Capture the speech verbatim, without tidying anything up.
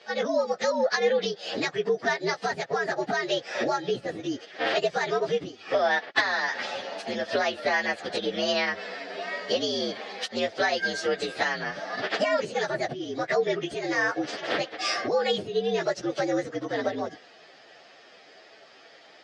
Upande huo mwaka huu amerudi na kuibuka nafasi ya kwanza kwa upande wa mister C D. Ejefari, mambo vipi? Poa. Ah, nimefurahi sana, sikutegemea. Yaani nimefurahi jinsi sana. Jana ulishika nafasi ya pili, mwaka huu umerudi tena na ushindi. Wewe unahisi ni nini ambacho kilifanya uweze kuibuka nambari moja?